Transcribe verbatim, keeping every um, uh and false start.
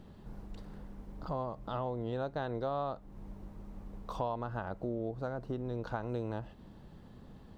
เอาเอาอย่างนี้แล้วกันก็คอมาหากูสักอาทิตย์หนึ่งครั้งหนึ่งนะ